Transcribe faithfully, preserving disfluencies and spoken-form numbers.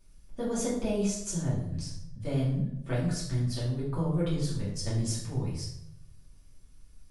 There was a dazed silence. Then Frank Spencer recovered his wits and his voice.